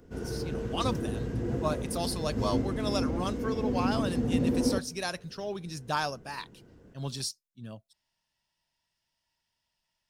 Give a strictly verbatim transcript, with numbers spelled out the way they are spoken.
it's, you know, one of them, but it's also like, well, we're going to let it run for a little while. And, and if it starts to get out of control, we can just dial it back and we'll just, you know,